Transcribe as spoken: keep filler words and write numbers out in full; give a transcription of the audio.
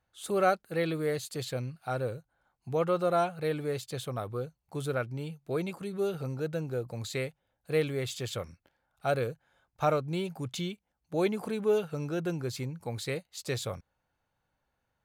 Surat railway station आरो Vadodara railway स्टेशनआबो गुजरातनि बयनिख्रुइबो होंगो-दोंगो गंसे रेलवे स्टेशन आरो भारतनि गुथि बयनिख्रुइबो होंगो-दोंगोसिन गंसे स्टेशन।